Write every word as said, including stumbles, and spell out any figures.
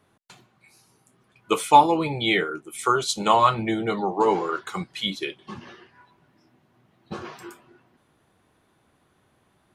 The following year, the first non-Newnham rower competed.